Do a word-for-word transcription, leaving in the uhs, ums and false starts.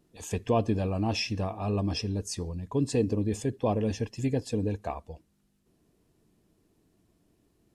effettuati dalla nascita alla macellazione, consentono di effettuare la certificazione del capo.